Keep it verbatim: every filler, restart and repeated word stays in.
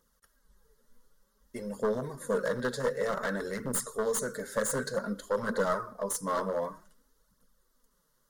In Rom vollendete er eine lebensgroße gefesselte Andromeda aus Marmor.